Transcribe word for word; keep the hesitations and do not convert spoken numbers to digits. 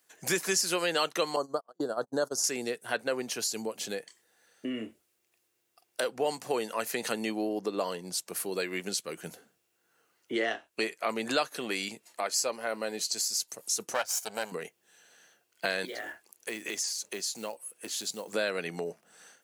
This, this is what I mean. I'd gone my, you know, I'd never seen it, had no interest in watching it. Mm. At one point, I think I knew all the lines before they were even spoken. Yeah. It, I mean, luckily, I've somehow managed to su- suppress the memory, and yeah. it, it's it's not it's just not there anymore.